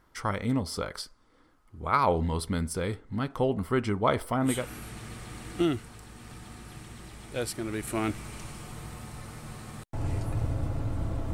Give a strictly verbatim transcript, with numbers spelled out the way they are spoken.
Try anal sex. Wow, most men say. My cold and frigid wife finally got... Mm. That's going to be fun.